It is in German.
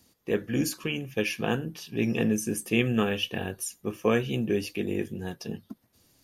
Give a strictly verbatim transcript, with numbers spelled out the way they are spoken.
Der Bluescreen verschwand wegen eines Systemneustarts, bevor ich ihn durchgelesen hatte.